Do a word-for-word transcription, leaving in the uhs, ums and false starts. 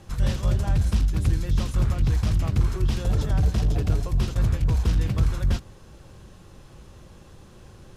Très relax, je suis méchant sauvage, j'ai comme partout où je chatte. Je donne beaucoup de respect pour tous les boss de la carte.